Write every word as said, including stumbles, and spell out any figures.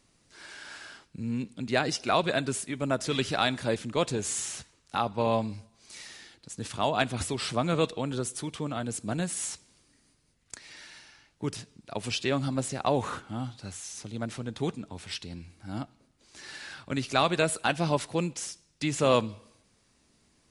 Und ja, ich glaube an das übernatürliche Eingreifen Gottes, aber dass eine Frau einfach so schwanger wird ohne das Zutun eines Mannes, gut, Auferstehung haben wir es ja auch, ja, das soll jemand von den Toten auferstehen. Ja. Und ich glaube, dass einfach aufgrund dieser